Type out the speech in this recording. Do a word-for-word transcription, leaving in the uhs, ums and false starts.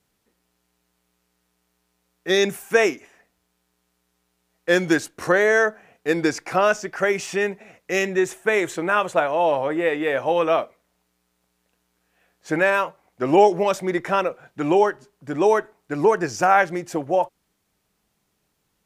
in faith, in this prayer, in this consecration, in this faith. So now it's like, oh, yeah, yeah, hold up. So now the Lord wants me to kind of, the Lord, the Lord, the Lord desires me to walk